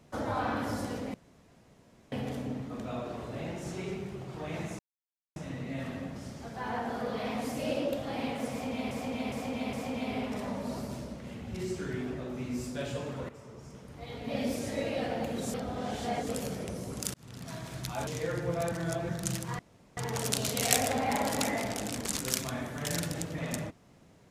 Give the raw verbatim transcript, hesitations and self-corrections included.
About the landscape, plants, and animals. About the landscape, plants, and animals. And history of these special places. And history of these special places. I share what I learned. I will share what I learned with my friends and family.